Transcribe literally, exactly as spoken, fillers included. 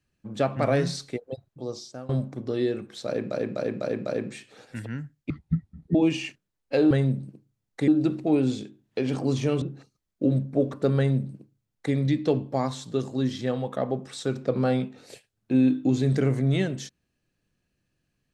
Já Uhum, parece que é manipulação, poder, percebe, bem, bem, bem, bem. uhum, Depois, também, que depois as religiões, um pouco também, quem dita o passo da religião acaba por ser também eh, os intervenientes.